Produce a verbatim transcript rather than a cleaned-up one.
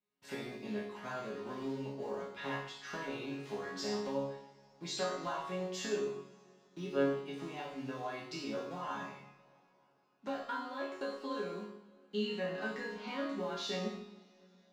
In a crowded room or a packed train, for example, we start laughing too, even if we have no idea why. But unlike the flu, even a good hand washing